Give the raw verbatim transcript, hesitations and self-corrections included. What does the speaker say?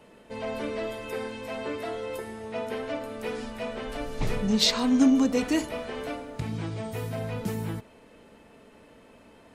Nişanlım mı dedi?